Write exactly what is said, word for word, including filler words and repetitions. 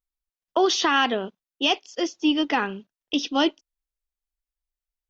Oh schade, jetzt ist sie gegangen. Ich wollte